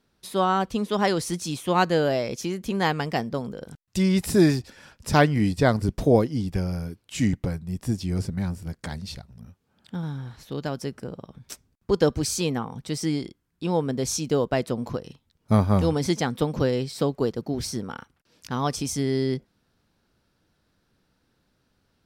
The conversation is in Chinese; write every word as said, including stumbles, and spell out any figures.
刷，听说还有十几刷的哎，其实听得还蛮感动的。第一次参与这样子破亿的剧本，你自己有什么样子的感想呢？啊，说到这个，不得不信哦，就是因为我们的戏都有拜钟馗，嗯哼，因为我们是讲钟馗收鬼的故事嘛，然后其实